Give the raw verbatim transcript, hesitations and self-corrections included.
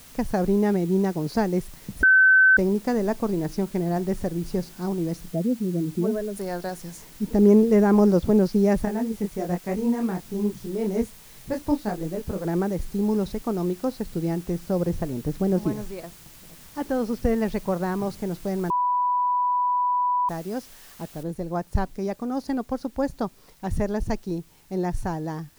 Sabrina Medina González, técnica de la Coordinación General de Servicios a Universitarios. Muy buenos días. Muy buenos días, gracias. Y también le damos los buenos días a la licenciada Karina Martín Jiménez, responsable del programa de estímulos económicos estudiantes sobresalientes. Buenos días. Buenos días. A todos ustedes les recordamos que nos pueden mandar comentarios a través del WhatsApp que ya conocen o por supuesto hacerlas aquí en la sala